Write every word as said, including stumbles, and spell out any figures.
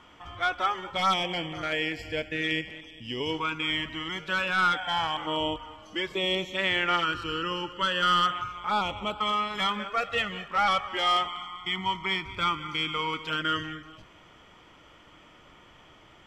कथं कालं नयिष्यति यौवने दुर्जया कामो विशेषेण स्वरूपया आत्मतुल्यं पतिं प्राप्य किमु वृद्धं विलोचनम्।